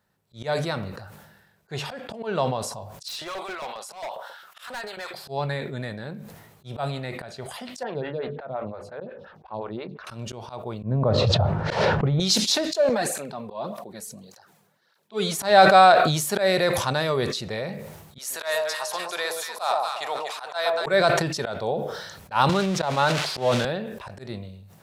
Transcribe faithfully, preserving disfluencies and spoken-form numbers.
이야기합니다. 그 혈통을 넘어서, 지역을 넘어서 하나님의 구원의 은혜는 이방인에까지 활짝 열려 있다는 것을 바울이 강조하고 있는 것이죠. 우리 이십칠 절 말씀도 한번 보겠습니다. 또 이사야가 이스라엘에 관하여 외치되 이스라엘 자손들의 수가 비록 바다의 모래 같을지라도 남은 자만 구원을 받으리니.